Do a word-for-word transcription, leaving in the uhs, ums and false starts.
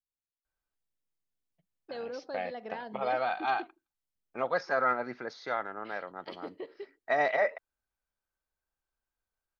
L'Europa è bella Aspetta, vabbè, grande. vabbè, ah, no, questa era una riflessione, non era una domanda. Eh, eh,